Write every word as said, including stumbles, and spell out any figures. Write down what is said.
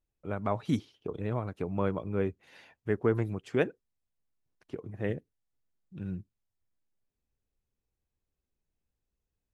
là báo hỉ kiểu như thế, hoặc là kiểu mời mọi người về quê mình một chuyến kiểu như thế. Ừ.